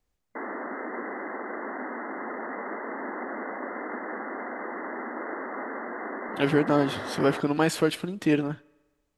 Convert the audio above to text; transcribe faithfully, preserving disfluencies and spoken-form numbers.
É verdade. Você vai ficando mais forte por inteiro, né?